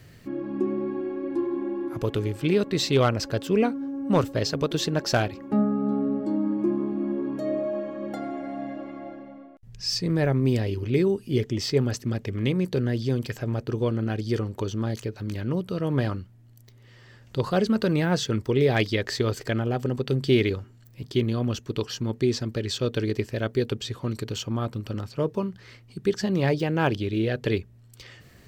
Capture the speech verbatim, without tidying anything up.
Από το βιβλίο της Ιωάννας Κατσούλα, «Μορφές από το Συναξάρι». Σήμερα πρώτη Ιουλίου η Εκκλησία μας τιμά τη μνήμη των Αγίων και Θαυματουργών Αναργύρων Κοσμά και Δαμιανού των Ρωμαίων. Το χάρισμα των Ιάσεων πολλοί Άγιοι αξιώθηκαν να λάβουν από τον Κύριο. Εκείνοι όμως που το χρησιμοποίησαν περισσότερο για τη θεραπεία των ψυχών και των σωμάτων των ανθρώπων υπήρξαν οι Άγιοι Ανάργυροι, οι ιατροί.